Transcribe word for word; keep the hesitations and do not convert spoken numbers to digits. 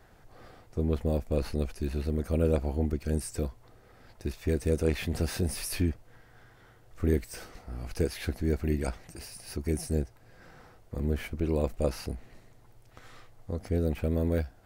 Da muss man aufpassen auf das. Also man kann nicht einfach unbegrenzt so das Pferd herdreschen, dass es ins Ziel fliegt. Auf das gesagt wie ein Flieger. Das, so geht es nicht. Man muss schon ein bisschen aufpassen. Okay, dann schauen wir mal,